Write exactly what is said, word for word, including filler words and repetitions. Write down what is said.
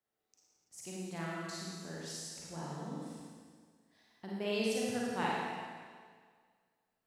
Skipping down to verse twelve. Amazed and perplexed.